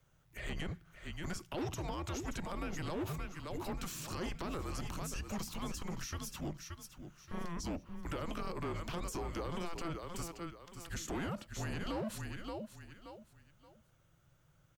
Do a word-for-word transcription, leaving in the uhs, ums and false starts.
hängen und ist automatisch mit dem anderen gelaufen und konnte frei ballern. Also im Prinzip wurdest du dann zu einem Geschützturm. So, und der andere, oder ein Panzer, und der andere hat halt das gesteuert, wohin lauf, wohin lauf, wohin lauf.